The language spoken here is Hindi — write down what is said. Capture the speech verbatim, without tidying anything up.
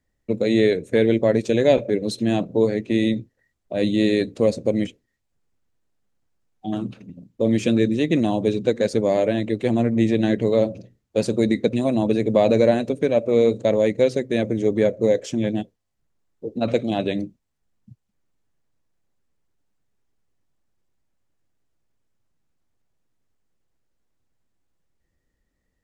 का ये फेयरवेल पार्टी चलेगा, फिर उसमें आपको है कि अ, ये थोड़ा सा परमिशन परमिशन दे दीजिए कि नौ बजे तक कैसे बाहर हैं, क्योंकि हमारा डीजे नाइट होगा। वैसे कोई दिक्कत नहीं होगा, नौ बजे के बाद अगर आए तो फिर आप अ, कार्रवाई कर सकते हैं, या फिर जो भी आपको एक्शन लेना है उतना तक में आ जाएंगे।